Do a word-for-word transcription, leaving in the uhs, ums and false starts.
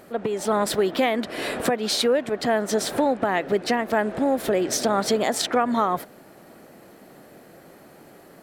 Wallabies last weekend. Freddie Stewart returns as fullback with Jack van Poorvliet starting as scrum half.